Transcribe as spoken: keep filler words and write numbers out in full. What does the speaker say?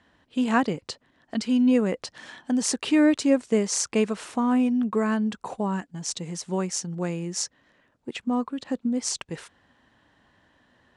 He had it, and he knew it, and the security of this gave a fine, grand quietness to his voice and ways, which Margaret had missed before.